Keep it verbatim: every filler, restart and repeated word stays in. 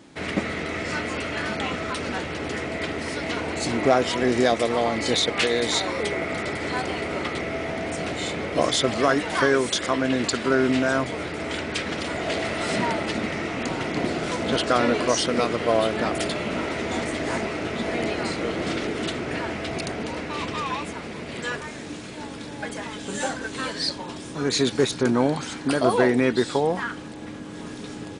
And gradually the other line disappears. Lots of rape fields coming into bloom now. Just going across another viaduct. Well, this is Bicester North, never been here before.